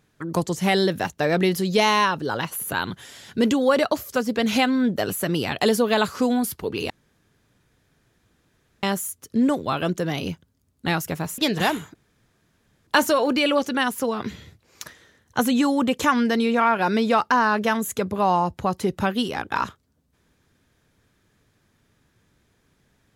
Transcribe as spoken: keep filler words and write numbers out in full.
gått åt helvete och jag har blivit så jävla ledsen. Men då är det ofta typ en händelse mer, eller så relationsproblem. Mest når inte mig när jag ska festa. Ingen dröm. Alltså, och det låter mer så... Alltså jo, det kan den ju göra, men jag är ganska bra på att typ parera.